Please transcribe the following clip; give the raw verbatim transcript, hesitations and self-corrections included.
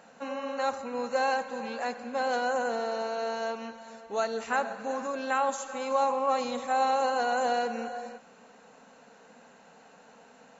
النخل ذات الأكمام والحب ذو العصف والريحان